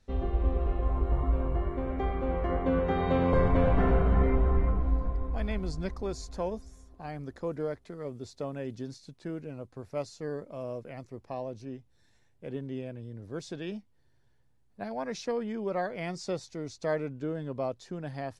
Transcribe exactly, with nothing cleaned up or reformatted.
My name is Nicholas Toth. I am the co-director of the Stone Age Institute and a professor of anthropology at Indiana University. And I want to show you what our ancestors started doing about two and a half